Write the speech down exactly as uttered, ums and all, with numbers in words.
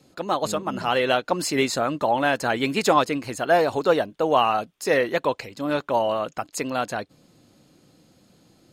咁啊，我想問下你啦，嗯、今次你想講咧，就係、是、認知障礙症，其實咧好多人都話，即、就、係、是、一個其中一個特徵啦，就係、是。